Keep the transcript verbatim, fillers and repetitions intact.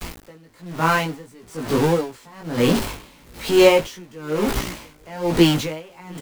Then the combined visits of the royal family, Pierre Trudeau, L B J and